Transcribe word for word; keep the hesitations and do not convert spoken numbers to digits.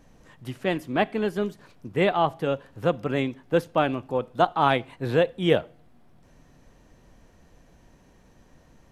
defense mechanisms, thereafter the brain, the spinal cord, the eye, the ear.